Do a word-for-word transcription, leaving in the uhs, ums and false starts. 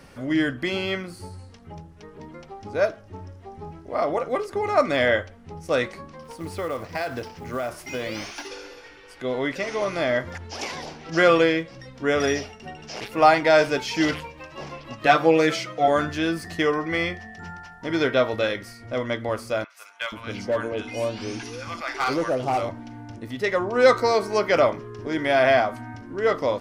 Weird beams. Is that... Wow, what, what is going on there? It's like some sort of head dress thing. Let's go. We can't go in there. Really? Really? The flying guys that shoot devilish oranges killed me? Maybe they're deviled eggs. That would make more sense than devilish, devilish oranges. oranges. They look like hot. They look like hot. If you take a real close look at them, believe me, I have. Real close.